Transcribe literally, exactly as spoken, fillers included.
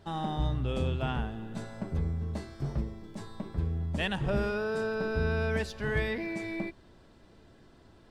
on the line. Then hurry straight